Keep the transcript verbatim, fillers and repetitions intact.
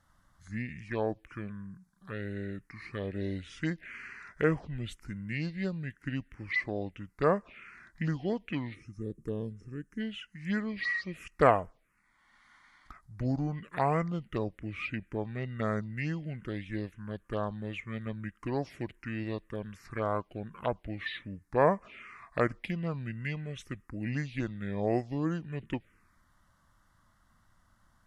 για όποιον ε, τους αρέσει. Έχουμε στην ίδια μικρή ποσότητα λιγότερους υδατάνθρακες, γύρω στους επτά. Μπορούν άνετα, όπως είπαμε, να ανοίγουν τα γεύματά μας με ένα μικρό φορτίο υδατανθράκων από σούπα, αρκεί να μην είμαστε πολύ γενναιόδοροι με το